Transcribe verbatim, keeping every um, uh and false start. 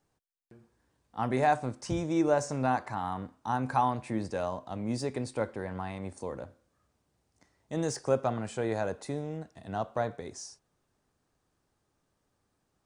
On behalf of T V Lesson dot com, I'm Colin Truesdell, a music instructor in Miami, Florida. In this clip, I'm going to show you how to tune an upright bass.